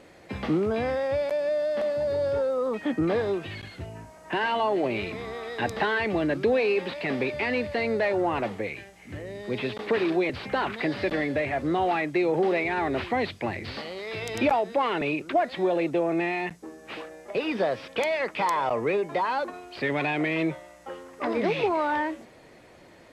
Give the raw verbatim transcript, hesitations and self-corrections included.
Moo, moose. Halloween, a time when the dweebs can be anything they want to be, which is pretty weird stuff considering they have no idea who they are in the first place. Yo, Barney, what's Willie doing there? He's a scare cow, rude dog. See what I mean? A little more.